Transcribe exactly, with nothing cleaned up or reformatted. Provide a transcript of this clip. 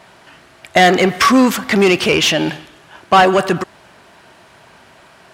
and improve communication by what the